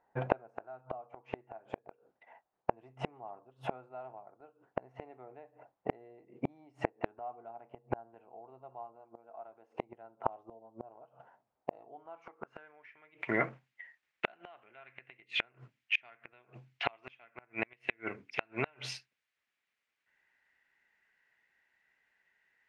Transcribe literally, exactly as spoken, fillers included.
mesela daha çok şey tercih eder. Yani ritim vardır, sözler vardır. Hani seni böyle e, iyi hissettirir, daha böyle hareketlendirir. Orada da bazen böyle arabeske giren tarzda olanlar var. E, onlar çok mesela benim hoşuma gitmiyor. Ben daha böyle harekete geçiren şarkıda tarzda şarkılar dinlemeyi seviyorum. Sen dinler misin?